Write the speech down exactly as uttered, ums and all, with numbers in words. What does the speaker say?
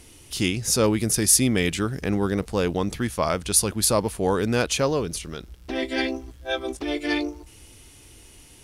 key. So we can say C major, and we're going to play one three five, just like we saw before in that cello instrument. Speaking, Evan speaking.